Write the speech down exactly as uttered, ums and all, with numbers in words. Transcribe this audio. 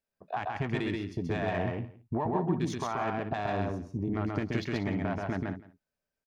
activities today, what would you describe as the most interesting investment